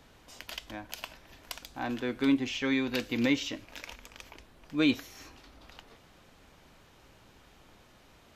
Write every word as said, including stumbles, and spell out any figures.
Yeah, I'm going to show you the dimension, width.